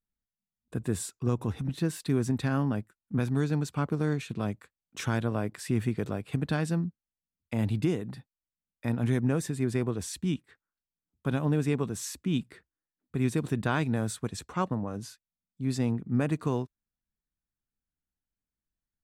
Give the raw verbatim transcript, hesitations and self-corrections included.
that this local hypnotist who was in town, like mesmerism was popular, should like try to like see if he could like hypnotize him. And he did. And under hypnosis, he was able to speak. But not only was he able to speak, but he was able to diagnose what his problem was using medical